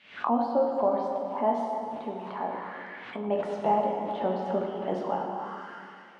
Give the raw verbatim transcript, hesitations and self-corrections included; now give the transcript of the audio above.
also forced Hess to retire, and Mcfadden chose to leave as well.